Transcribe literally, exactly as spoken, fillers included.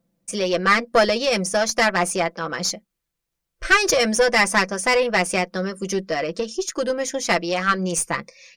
وسیله من بالای امضاش در وصیت‌نامشه. پنج امضا در سرتاسر این وصیت‌نامه وجود داره که هیچ کدومشون شبیه هم نیستن.